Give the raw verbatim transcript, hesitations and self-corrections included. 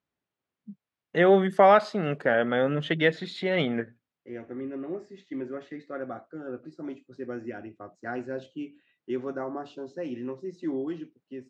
Eu ouvi falar sim, cara, mas eu não cheguei a assistir ainda. É, eu também ainda não assisti, mas eu achei a história bacana, principalmente por ser baseada em fatos reais, acho que eu vou dar uma chance a ele. Não sei se hoje, porque